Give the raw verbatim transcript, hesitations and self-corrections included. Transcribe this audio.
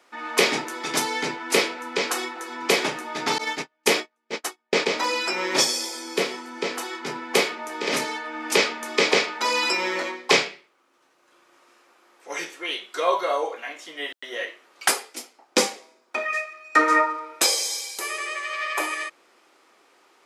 forty-three, Go-Go, nineteen eighty-eight.